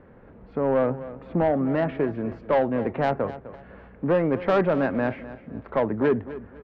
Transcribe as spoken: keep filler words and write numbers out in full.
So a small mesh is installed near the cathode. During the charge on that mesh, it's called a grid,